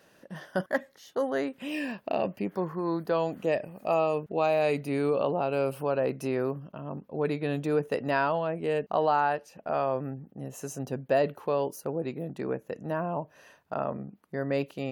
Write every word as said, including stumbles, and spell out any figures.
Actually, uh, people who don't get uh, why I do a lot of what I do. Um, what are you going to do with it now? I get a lot. Um, this isn't a bed quilt, so what are you going to do with it now? Um, you're making